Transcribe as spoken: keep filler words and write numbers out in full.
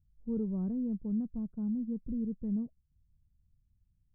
ஒரு வாரம் என் பொண்ணை பார்க்காம எப்படி இருப்பேனோ?